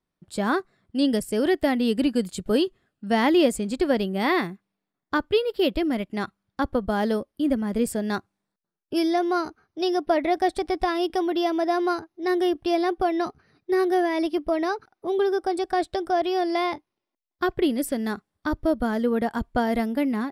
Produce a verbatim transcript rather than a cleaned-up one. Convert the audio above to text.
சா, நீங்க செவரை தாண்டி எகிரி குதிச்சு போய் வேலைய செஞ்சுட்டு வரீங்க அப்படின்னு கேட்டு மிரட்டினா. அப்ப பாலு இந்த மாதிரி சொன்னான். இல்லம்மா, நீங்க படுற கஷ்டத்தை தாங்கிக்க முடியாம தாம்மா நாங்க இப்படியெல்லாம் பண்ணோம். நாங்க வேலைக்கு போனா உங்களுக்கு கொஞ்சம் கஷ்டம் குறையும்ல அப்படின்னு சொன்னா. அப்ப பாலுவோட அப்பா ரங்கண்ணா